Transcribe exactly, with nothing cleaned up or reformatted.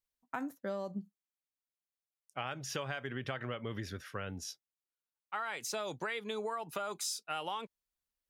I'm thrilled. I'm so happy to be talking about movies with friends. All right, so Brave New World, folks. Uh, long